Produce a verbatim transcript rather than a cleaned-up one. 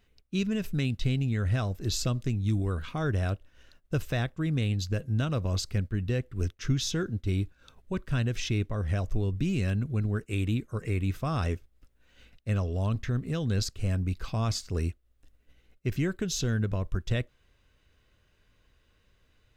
Even if maintaining your health is something you work hard at, the fact remains that none of us can predict with true certainty what kind of shape our health will be in when we're eighty or eighty-five. And a long-term illness can be costly. If you're concerned about protecting